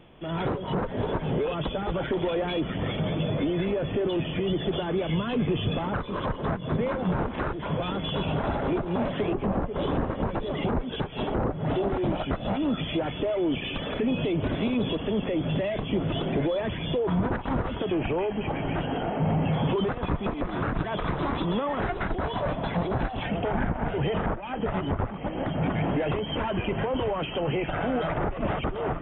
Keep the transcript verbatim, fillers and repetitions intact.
Na água. Eu achava que o Goiás iria ser um time que daria mais espaço, deu mais espaço no início dos vinte até os trinta e cinco, trinta e sete, o Goiás tomou conta do jogo. Fluminense já não acabou, o Washington recuado, e a gente sabe que quando o Washington recua